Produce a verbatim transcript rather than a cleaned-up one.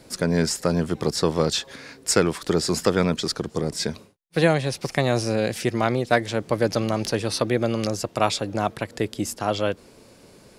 Nie jest w stanie wypracować celów, które są stawiane przez korporacje. Spodziewam się spotkania z firmami, tak, że powiedzą nam coś o sobie, będą nas zapraszać na praktyki, staże.